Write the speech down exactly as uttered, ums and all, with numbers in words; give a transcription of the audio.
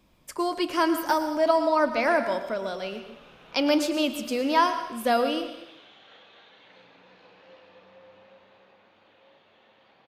School becomes a little more bearable for Lily. And when she meets Dunya, Zoe,